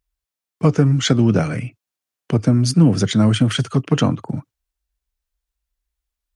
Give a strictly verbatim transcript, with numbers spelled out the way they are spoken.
Potem szedł dalej. Potem znów zaczynało się wszystko od początku.